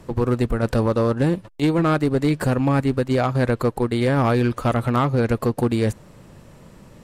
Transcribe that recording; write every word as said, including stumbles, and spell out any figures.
உறுதிப்படுத்துவதோடு ஜீவனாதிபதி கர்மாதிபதியாக இருக்கக்கூடிய ஆயுள் காரகனாக இருக்கக்கூடிய